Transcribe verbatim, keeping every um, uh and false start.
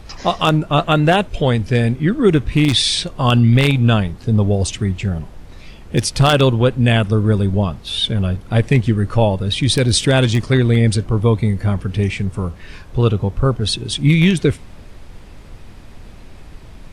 On, on that point, then, you wrote a piece on May ninth in the Wall Street Journal. It's titled, What Nadler Really Wants, and I, I think you recall this. You said his strategy clearly aims at provoking a confrontation for political purposes. You used the